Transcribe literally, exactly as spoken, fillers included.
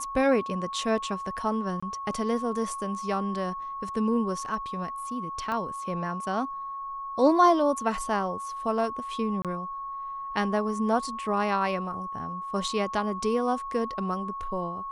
It's buried in the church of the convent, at a little distance yonder. If the moon was up, you might see the towers here, mamselle. All my lord's vassals followed the funeral, and there was not a dry eye among them, for she had done a deal of good among the poor.